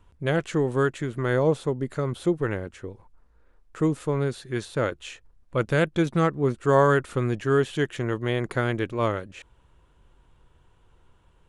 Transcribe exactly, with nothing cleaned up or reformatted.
Natural virtues may also become supernatural. Truthfulness is such, but that does not withdraw it from the jurisdiction of mankind at large.